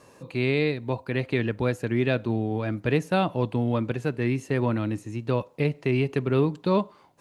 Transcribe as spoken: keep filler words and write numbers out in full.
que vos crees que le puede servir a tu empresa o tu empresa te dice, bueno, necesito este y este producto